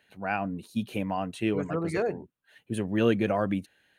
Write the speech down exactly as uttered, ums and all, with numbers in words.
round, he came on too, and like really was good. A, he was a really good R B.